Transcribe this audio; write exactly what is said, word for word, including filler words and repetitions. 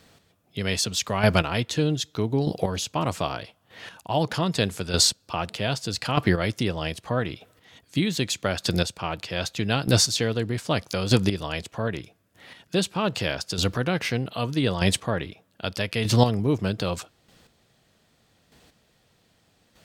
You may subscribe on iTunes, Google, or Spotify. All content for this podcast is copyright the Alliance Party. Views expressed in this podcast do not necessarily reflect those of the Alliance Party. This podcast is a production of the Alliance Party, a decades-long movement of